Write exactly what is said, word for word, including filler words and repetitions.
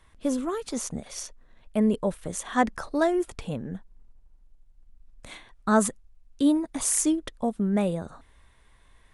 His righteousness in the office had clothed him as in a suit of mail.